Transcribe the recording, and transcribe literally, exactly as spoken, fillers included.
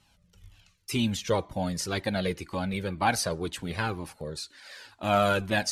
teams drop points like Analético and even Barça, which we have, of course, uh, that